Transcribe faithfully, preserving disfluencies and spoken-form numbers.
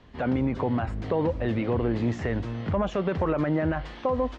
también y comas todo el vigor del ginseng. Toma shot B por la mañana todos